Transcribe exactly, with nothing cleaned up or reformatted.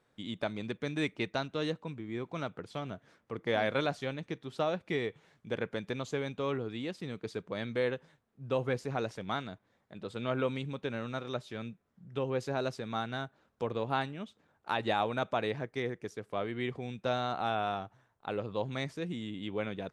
Y, y también depende de qué tanto hayas convivido con la persona, porque hay relaciones que tú sabes que de repente no se ven todos los días, sino que se pueden ver dos veces a la semana. Entonces no es lo mismo tener una relación dos veces a la semana por dos años, allá una pareja que, que se fue a vivir junta a, a los dos meses y, y bueno, ya